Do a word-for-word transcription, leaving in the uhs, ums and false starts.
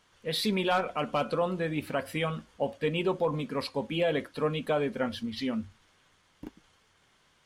Es similar al patrón de difracción obtenido por microscopía electrónica de transmisión.